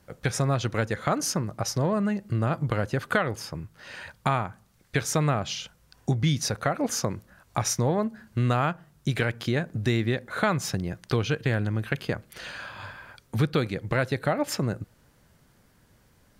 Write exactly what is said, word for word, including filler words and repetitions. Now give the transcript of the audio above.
персонажи братья Хансон основаны на братьев Карлсон, а персонаж убийца Карлсон основан на игроке Дэве Хансоне, тоже реальном игроке. В итоге братья Карлсоны